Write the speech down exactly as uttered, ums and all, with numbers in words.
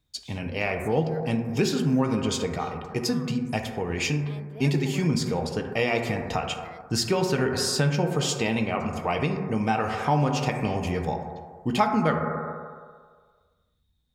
in an A I world, and this is more than just a guide. It's a deep exploration into the human skills that A I can't touch, the skills that are essential for standing out and thriving no matter how much technology evolved. We're talking about